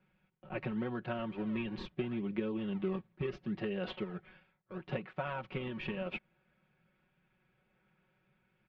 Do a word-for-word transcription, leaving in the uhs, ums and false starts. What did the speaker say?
I can remember times when me and Spinny would go in and do a piston test or, or take five camshafts.